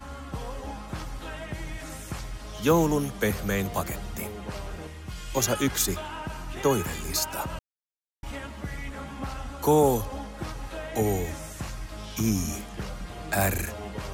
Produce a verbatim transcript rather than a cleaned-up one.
Joulun pehmein paketti. Osa yksi. Toivellista. K O I R